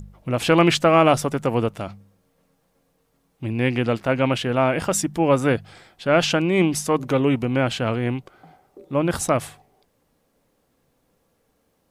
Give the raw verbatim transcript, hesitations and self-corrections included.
ולאפשר למשטרה לעשות את עבודתה. מנגד עלתה גם השאלה איך הסיפור הזה, שהיה שנים סוד גלוי במאה שערים, לא נחשף.